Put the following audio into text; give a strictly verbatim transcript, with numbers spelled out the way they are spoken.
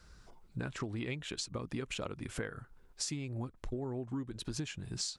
naturally anxious about the upshot of the affair, seeing what poor old Reuben's position is.